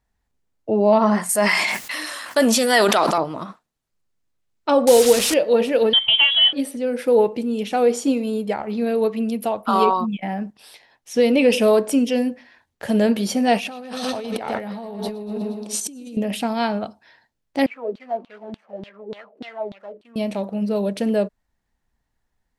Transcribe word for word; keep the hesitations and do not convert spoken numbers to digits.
哇塞，那你现在有找到吗？啊，我我是我是我，意思就是说我比你稍微幸运一点儿，因为我比你早毕业一哦，年，所以那个时候竞争可能比现在稍微好一点儿，然后我就幸运的上岸了。但是我现在觉得，如果现在我在今年找工作，我真的